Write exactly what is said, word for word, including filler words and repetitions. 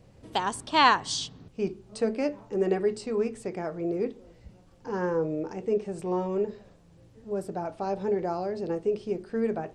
fast cash. He took it, and then every two weeks it got renewed. Um, I think his loan was about five hundred dollars, and I think he accrued about